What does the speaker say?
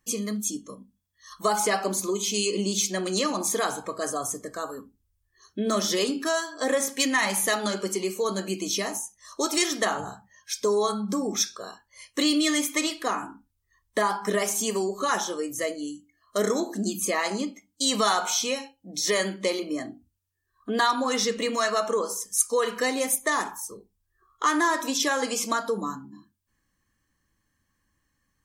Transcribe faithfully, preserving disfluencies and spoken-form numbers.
типом. Во всяком случае, лично мне он сразу показался таковым. Но Женька, распинаясь со мной по телефону битый час, утверждала, что он душка, примилый старикан, так красиво ухаживает за ней, рук не тянет и вообще джентльмен. На мой же прямой вопрос, сколько лет старцу, она отвечала весьма туманно.